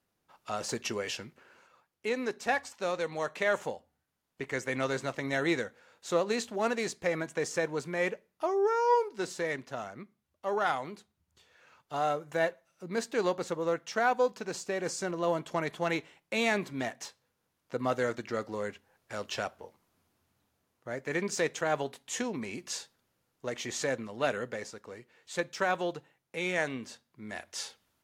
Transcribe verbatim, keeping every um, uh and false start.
uh, situation. In the text, though, they're more careful because they know there's nothing there either. So at least one of these payments, they said, was made around the same time, around, uh, that Mister Lopez Obrador traveled to the state of Sinaloa in twenty twenty and met the mother of the drug lord El Chapo. Right? They didn't say traveled to meet, like she said in the letter, basically. She said traveled and met.